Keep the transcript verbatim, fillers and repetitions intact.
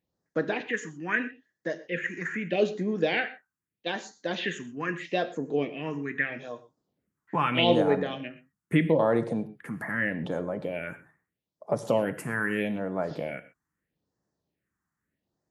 But that's just one that if if he does do that, that's that's just one step from going all the way downhill. Well, I mean, all the yeah, way downhill. People already can compare him to like a authoritarian or like a